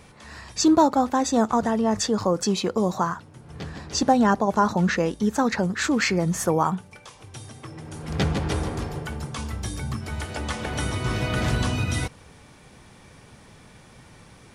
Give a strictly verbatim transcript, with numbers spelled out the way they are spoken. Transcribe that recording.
新报告发现，澳大利亚气候继续恶化，西班牙爆发洪水，已造成数十人死亡。